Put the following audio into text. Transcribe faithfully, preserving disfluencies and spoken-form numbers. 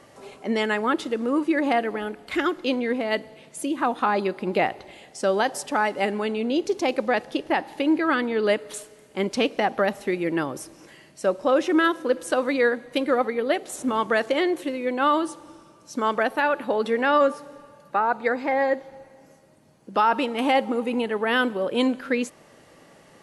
And then I want you to move your head around, count in your head, see how high you can get. So let's try, and when you need to take a breath, keep that finger on your lips and take that breath through your nose. So close your mouth, lips over your, finger over your lips, small breath in through your nose, small breath out, hold your nose, bob your head. Bobbing the head, moving it around will increase